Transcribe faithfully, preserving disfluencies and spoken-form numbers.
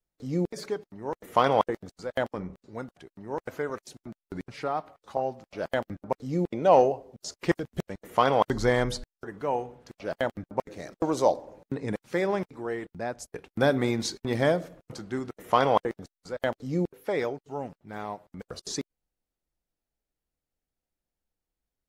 You skip your final exam and went to your favorite the shop called Jam, but you know skipping final exams to go to Jam, but you can't. The result in a failing grade, that's it. That means you have to do the final exam. You failed room. Now, see.